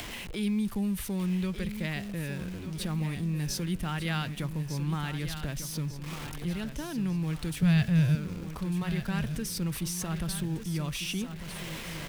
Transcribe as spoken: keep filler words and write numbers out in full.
E mi confondo perché eh, diciamo in solitaria gioco con Mario spesso. In realtà non molto, cioè eh, con Mario Kart sono fissata su Yoshi